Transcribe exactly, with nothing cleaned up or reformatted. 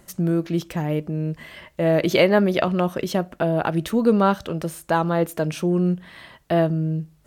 Möglichkeiten. Äh, ich erinnere mich auch noch, ich habe äh, Abitur gemacht und das damals dann schon ähm,